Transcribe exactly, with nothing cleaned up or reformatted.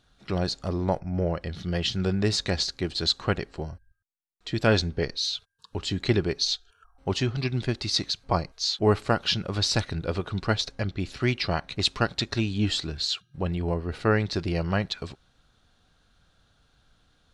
utilize a lot more information than this guest gives us credit for. two thousand bits, or two kilobits, or two hundred fifty-six bytes, or a fraction of a second of a compressed M P three track is practically useless when you are referring to the amount of